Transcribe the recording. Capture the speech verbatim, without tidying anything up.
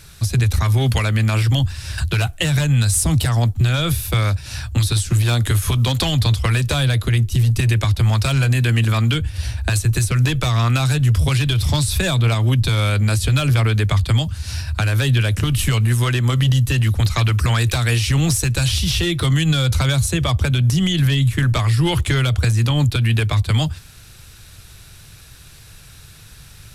C'est des travaux pour l'aménagement de la R N cent quarante-neuf. Euh, on se souvient que faute d'entente entre l'État et la collectivité départementale, l'année deux mille vingt-deux euh, s'était soldée par un arrêt du projet de transfert de la route euh, nationale vers le département. À la veille de la clôture du volet mobilité du contrat de plan État-région, c'est à Chiché, commune traversée par près de dix mille véhicules par jour, que la présidente du département